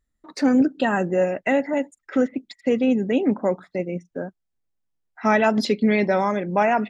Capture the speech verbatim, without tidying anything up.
Tanıdık geldi. Evet evet, klasik bir seriydi değil mi, korku serisi? Hala da çekilmeye devam ediyor. Bayağı bir